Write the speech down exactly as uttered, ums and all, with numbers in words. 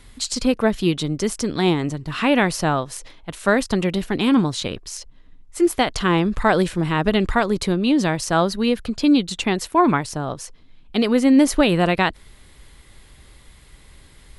to take refuge in distant lands and to hide ourselves, at first under different animal shapes. Since that time, partly from habit and partly to amuse ourselves, we have continued to transform ourselves. And it was in this way that I got